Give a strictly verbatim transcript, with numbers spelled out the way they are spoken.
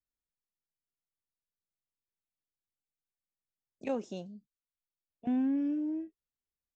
用品。うーん。